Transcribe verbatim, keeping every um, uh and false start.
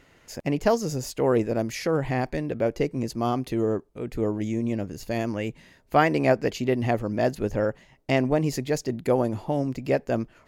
And he tells us a story that I'm sure happened about taking his mom to a, to a reunion of his family, finding out that she didn't have her meds with her, and when he suggested going home to get them,